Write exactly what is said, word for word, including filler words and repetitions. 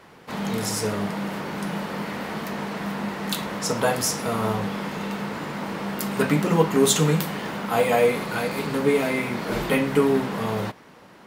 is uh, sometimes uh, the people who are close to me, I, I, I in a way I, I tend to uh,